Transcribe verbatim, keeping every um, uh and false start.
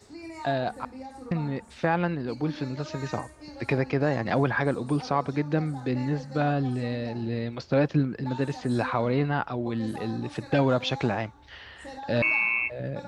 آه، ان فعلا القبول في الهندسه دي صعب. ده كده كده يعني اول حاجه القبول صعب جدا بالنسبه ل- لمستويات الم- المدارس اللي حوالينا او ال- اللي في الدوله بشكل عام. آه،